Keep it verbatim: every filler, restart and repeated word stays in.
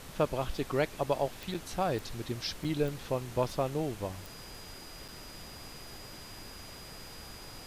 verbrachte Greg aber auch viel Zeit mit dem Spielen von Bossa Nova.